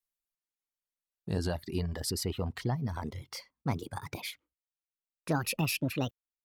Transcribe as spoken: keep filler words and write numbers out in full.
Wer sagt Ihnen, dass es sich um kleine handelt, mein lieber Adesh? George Ashton schlägt